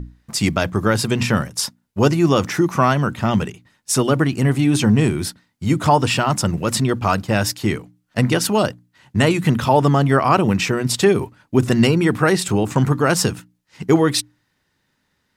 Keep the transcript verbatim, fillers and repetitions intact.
To you by Progressive Insurance. Whether you love true crime or comedy, celebrity interviews or news, you call the shots on what's in your podcast queue. And guess what? Now you can call them on your auto insurance too with the Name Your Price tool from Progressive. It works.